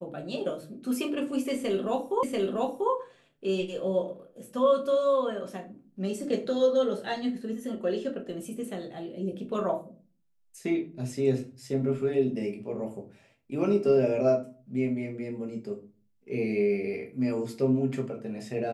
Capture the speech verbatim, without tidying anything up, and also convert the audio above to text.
compañeros. ¿Tú siempre fuiste el rojo? ¿Es el rojo? Eh, o todo, todo, o sea, me dices que todos los años que estuviste en el colegio perteneciste al, al, al equipo rojo. Sí, así es, siempre fui el de equipo rojo. Y bonito, de la verdad, bien, bien, bien bonito. Eh, me gustó mucho pertenecer a